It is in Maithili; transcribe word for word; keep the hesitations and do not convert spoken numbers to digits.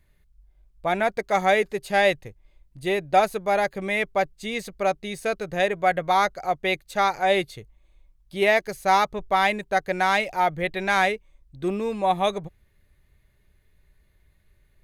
पनत कहैत छथि जे दस बरखमे पच्चीस प्रतिशत धरि बढ़बाक अपेक्षा अछि, किएक साफ पानि तकनाय आ भेटनाय दुनू महग भऽ गेल अछि।